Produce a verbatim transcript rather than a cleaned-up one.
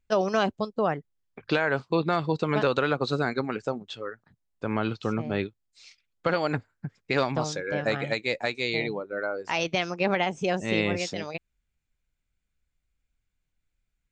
Uno es puntual. Claro, jus- no, justamente Bueno, otra de las cosas también que molesta mucho, ¿verdad? El tema de los turnos sí, médicos. Pero bueno, ¿qué vamos a todo un hacer, verdad? Hay que, tema. hay que, hay que ir Sí. igual, ¿verdad? A veces. Ahí tenemos que esperar sí o sí, Eh, porque sí. tenemos que